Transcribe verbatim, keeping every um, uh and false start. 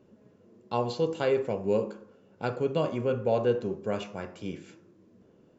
I was so tired from work I could not even bother to brush my teeth